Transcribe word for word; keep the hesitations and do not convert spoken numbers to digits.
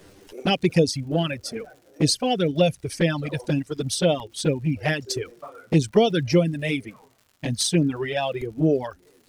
not because he wanted to. His father left the family to fend for themselves, so he had to. His brother joined the Navy, and soon the reality of war